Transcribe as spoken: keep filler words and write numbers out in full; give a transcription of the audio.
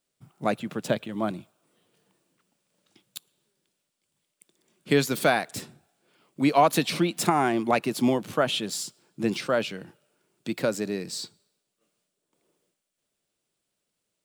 like you protect your money. Here's the fact. We ought to treat time like it's more precious than treasure, because it is.